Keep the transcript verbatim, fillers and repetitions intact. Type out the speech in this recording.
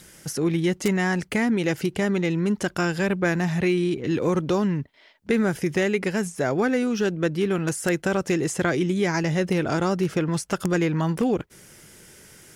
مسؤوليتنا الكاملة في كامل المنطقة غرب نهر الأردن بما في ذلك غزة، ولا يوجد بديل للسيطرة الإسرائيلية على هذه الأراضي في المستقبل المنظور.